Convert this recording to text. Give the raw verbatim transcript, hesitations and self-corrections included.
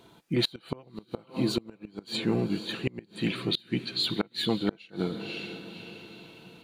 Il se forme par isomérisation du triméthylphosphite sous l'action de la chaleur.